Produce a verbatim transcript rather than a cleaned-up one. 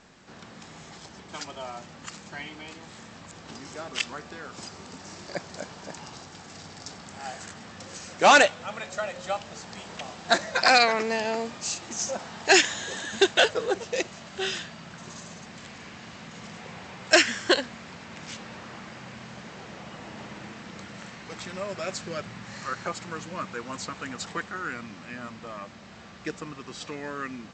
Come with a training manual? You got it right there. Alright. Got it! I'm going to try to jump the speed bump. Oh no. Jeez. Okay. But you know, that's what our customers want. They want something that's quicker and, and uh, get them into the store and